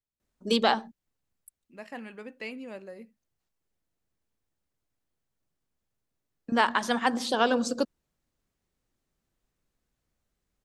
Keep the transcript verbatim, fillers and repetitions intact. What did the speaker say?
ليه بقى؟ دخل من الباب التاني ولا ايه؟ لا، عشان محدش شغال له موسيقى.